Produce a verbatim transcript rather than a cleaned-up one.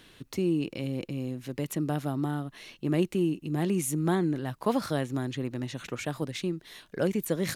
אותי, ובעצם בא ואמר, אם הייתי, אם היה לי זמן לעקוב אחרי הזמן שלי במשך שלושה חודשים, לא הייתי צריך